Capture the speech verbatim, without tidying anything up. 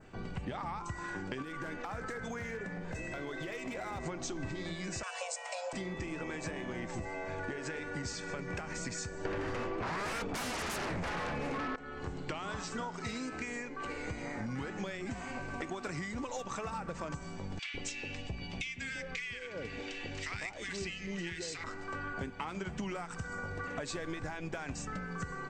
Ja, en ik denk altijd weer. En wat jij die avond zo hier zag is tien tegen mij zei, even. Jij zei is fantastisch. Dans nog één keer met mij. Ik word er helemaal opgeladen van. Iedere keer ga ik weer zien hoe jij zacht een andere toelacht als jij met hem danst.